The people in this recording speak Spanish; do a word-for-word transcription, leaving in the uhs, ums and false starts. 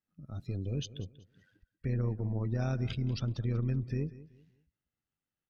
haciendo esto. Pero como ya dijimos anteriormente,